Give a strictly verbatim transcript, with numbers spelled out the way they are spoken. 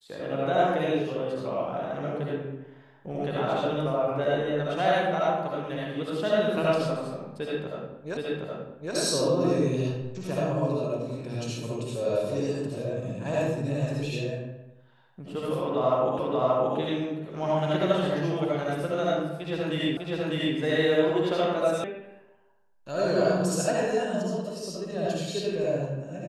بس الغردقة كانت شوية صراحة، يعني ممكن ممكن عشان نطلع الغردقة دي، أنا مش عارف أنت قعدت تقييم هناك، بس مش أقل من خمسة مثلا ستة. يس ستة. يس والله. شوف يا عم برضه انا ممكن هنشوف برضه في في اي حته، فاهم يعني؟ عادي الدنيا هتمشي يعني. نشوف أوضة أوضة بوكينج، ما هو احنا كده مش هنشوف، احنا هنستنى النوتيفيكيشن تيجي النوتيفيكيشن تيجي زي روبوت شارك بتاع السنة. ايوه يا عم، بس عادي يعني هنظبط نفس الدنيا، هنشوف شركه عادي.